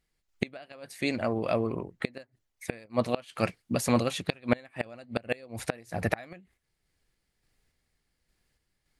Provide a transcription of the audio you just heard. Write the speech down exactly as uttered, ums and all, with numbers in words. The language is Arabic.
في بقى غابات فين أو أو كده في مدغشقر، بس مدغشقر مليانة حيوانات برية ومفترسة، هتتعامل؟